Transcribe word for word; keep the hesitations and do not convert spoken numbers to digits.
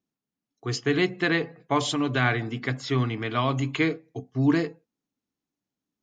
Queste lettere possono dare indicazioni melodiche oppure